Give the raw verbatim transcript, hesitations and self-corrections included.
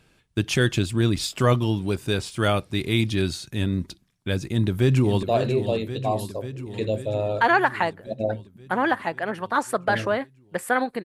the church has really struggled with this throughout the ages and as individuals. انا اقول لك حاجه انا اقول لك حاجه انا مش بتعصب بقى شويه، بس انا ممكن